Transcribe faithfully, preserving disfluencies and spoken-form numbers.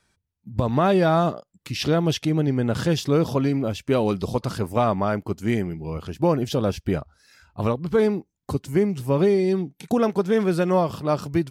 במאיה, קשרי המשקיעים אני מנחש לא יכולים להשפיע, או על דוחות החברה, מה הם כותבים, עם רואי חשבון, אי אפשר להשפיע. אבל הרבה פעמים כותבים דברים, כי כולם כותבים וזה נוח להכביד